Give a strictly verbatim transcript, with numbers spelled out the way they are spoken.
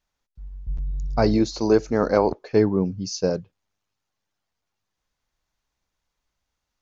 "I used to live near Elk Cayroom," he said.